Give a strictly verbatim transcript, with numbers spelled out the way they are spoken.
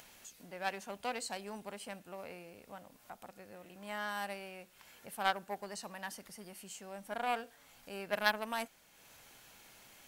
de varios autores. Hai un, por exemplo, eh, bueno, aparte de o limiar e eh, falar un pouco desa homenaxe que se lle fixo en Ferrol, eh, Bernardo Máiz,